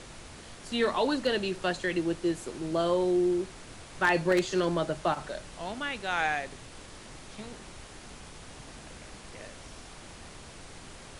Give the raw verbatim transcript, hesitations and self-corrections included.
So you're always going to be frustrated with this low vibrational motherfucker. Oh my god. Can... Yes.